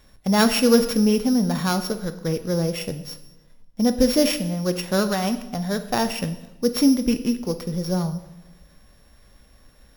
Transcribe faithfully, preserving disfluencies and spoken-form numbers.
and now she was to meet him in the house of her great relations, in a position in which her rank and her fashion would seem to be equal to his own.